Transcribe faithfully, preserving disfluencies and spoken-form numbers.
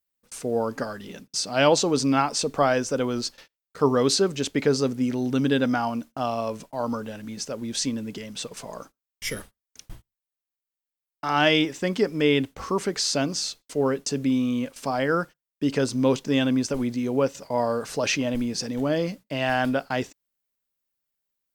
for Guardians. I also was not surprised that it was corrosive just because of the limited amount of armored enemies that we've seen in the game so far. Sure. I think it made perfect sense for it to be fire because most of the enemies that we deal with are fleshy enemies anyway. And I th-